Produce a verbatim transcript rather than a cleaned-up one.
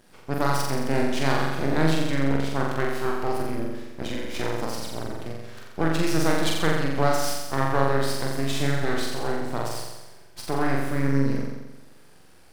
with us and then Jack. And as you do, I just want to pray for both of you as you share with us this morning, okay? Lord Jesus, I just pray you bless our brothers as they share their story with us, story of freedom in you.